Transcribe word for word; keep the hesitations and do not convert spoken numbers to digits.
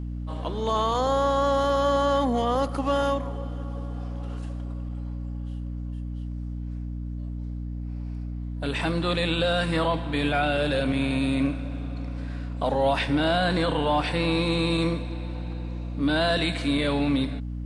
الله أكبر. الحمد لله رب العالمين الرحمن الرحيم مالك يوم الدين